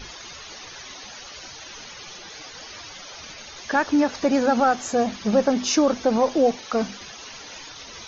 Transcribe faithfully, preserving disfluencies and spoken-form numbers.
Как мне авторизоваться в этом чертово окко?